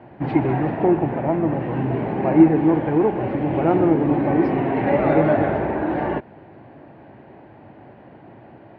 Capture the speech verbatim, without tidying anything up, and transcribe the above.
Chile, no estoy comparándome con un país del norte de Europa, estoy comparándome con un país de la